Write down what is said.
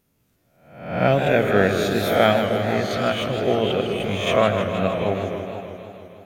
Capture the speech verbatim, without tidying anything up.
Mount Everest is found on the International Order from China and Nepal.